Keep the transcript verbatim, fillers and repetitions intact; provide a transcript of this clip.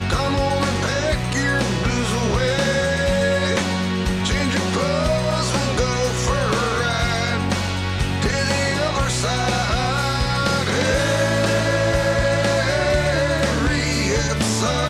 Come on and pack your blues away. Change your clothes, we'll go for a ride to the other side. Hey, rehab side.